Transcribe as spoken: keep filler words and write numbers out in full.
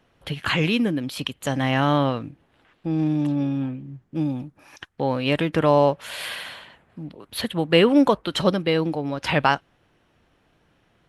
되게 갈리는 음식 있잖아요. 음, 음, 뭐, 예를 들어, 뭐, 사실 뭐 매운 것도 저는 매운 거 뭐 잘